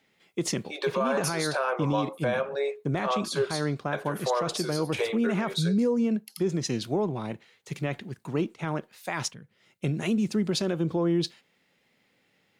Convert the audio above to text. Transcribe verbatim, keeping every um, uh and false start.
It's simple. If you need to hire, you need family, the matching and hiring platform is trusted by over three and a half million businesses worldwide to connect with great talent faster. And ninety-three percent of employers